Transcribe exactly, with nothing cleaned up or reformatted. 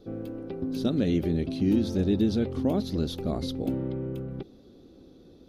Some may even accuse that it is a crossless gospel.